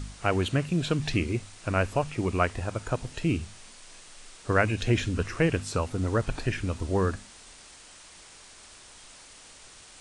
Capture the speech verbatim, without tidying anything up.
I was making some tea, and I thought you would like to have a cup of tea. Her agitation betrayed itself in the repetition of the word.